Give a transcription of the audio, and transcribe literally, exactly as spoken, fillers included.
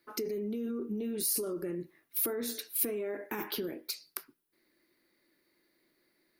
adopted a new news slogan, First, Fair, Accurate.